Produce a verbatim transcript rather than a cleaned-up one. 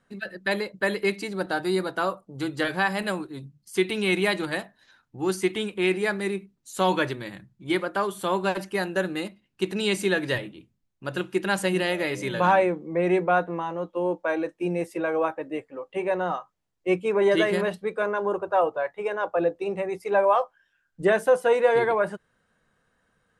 पहले पहले एक चीज बता दो, ये बताओ जो जगह है ना, सिटिंग एरिया जो है, वो सिटिंग एरिया मेरी सौ गज में है। ये बताओ सौ गज के अंदर में कितनी एसी लग जाएगी, मतलब कितना सही रहेगा एसी लगना। भाई मेरी बात मानो तो पहले तीन एसी लगवा के देख लो, ठीक है ना। एक ही भैया, ठीक है। इन्वेस्ट भी करना मूर्खता होता है, ठीक है ना। पहले तीन एसी लगवाओ, जैसा सही ठीक रहेगा है। वैसा।